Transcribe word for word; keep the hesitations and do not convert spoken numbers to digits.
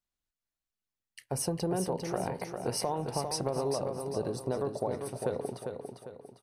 A sentimental track, the song talks about a love that is never quite fulfilled.